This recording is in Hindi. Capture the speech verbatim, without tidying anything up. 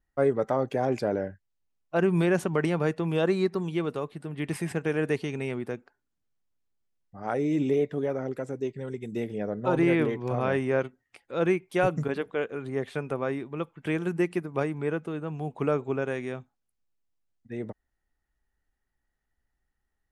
भाई बताओ क्या हाल चाल है। अरे मेरा सब बढ़िया भाई। तुम यार ये तुम ये बताओ कि तुम जी टी सिक्स का ट्रेलर देखे कि नहीं अभी तक। भाई लेट हो गया था हल्का सा देखने में, लेकिन देख लिया था, नौ अरे मिनट लेट था मैं। भाई यार। अरे क्या गजब का रिएक्शन था भाई, मतलब ट्रेलर देख के तो भाई मेरा तो एकदम मुंह खुला खुला रह गया। अरे